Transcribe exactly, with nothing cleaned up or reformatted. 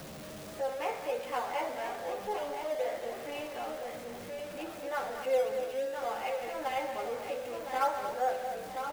The message, however, also included the phrase of "This is not a drill, or extra life for listening to sound alert."